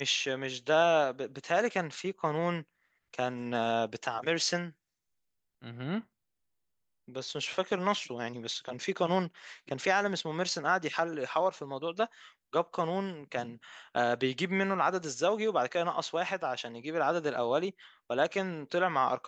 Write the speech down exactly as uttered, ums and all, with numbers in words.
مش مش ده ب- بيتهيألي كان في قانون، كان آه، بتاع ميرسن، اها. بس مش فاكر نصه يعني. بس كان في قانون، كان في عالم اسمه ميرسن قاعد يحل يحور في الموضوع ده، جاب قانون كان آه، بيجيب منه العدد الزوجي وبعد كده ينقص واحد عشان يجيب العدد الأولي، ولكن طلع مع